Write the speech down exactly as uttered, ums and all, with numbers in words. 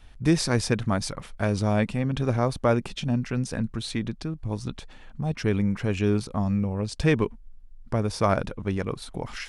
This I said to myself, as I came into the house by the kitchen entrance and proceeded to deposit my trailing treasures on Nora's table, by the side of a yellow squash.